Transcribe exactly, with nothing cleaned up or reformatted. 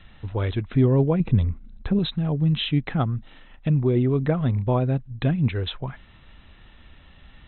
I've waited for your awakening. Tell us now whence you come, and where you are going by that dangerous way.